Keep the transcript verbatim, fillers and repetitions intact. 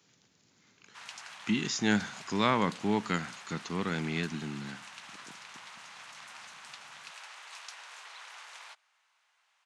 Песня Клава Кока, которая медленная.